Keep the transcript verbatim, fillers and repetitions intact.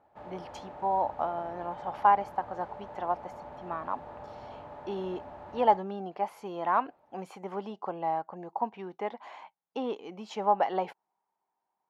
del tipo, uhm, non lo so, fare 'sta cosa qui tre volte a settimana e io la domenica sera mi sedevo lì col col mio computer e dicevo: "Beh, l'hai